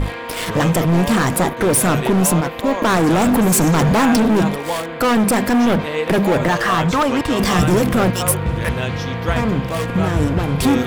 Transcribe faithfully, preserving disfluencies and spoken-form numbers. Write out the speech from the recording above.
หลังจากนี้ค่ะจะตรวจสอบคุณสมบัติทั่วไปและคุณสมบัติด้านเทคนิคก่อนจะกำหนดประกวดราคาด้วยวิธีทางอิเล็กทรอนิกส์ในวันที่